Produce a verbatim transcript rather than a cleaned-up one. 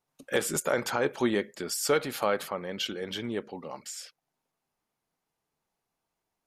Es ist ein Teilprojekt des Certified Financial Engineer Programms.